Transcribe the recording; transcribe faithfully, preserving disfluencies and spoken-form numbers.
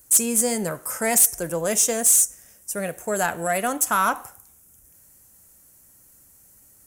seasoned, they're crisp, they're delicious. So we're gonna pour that right on top.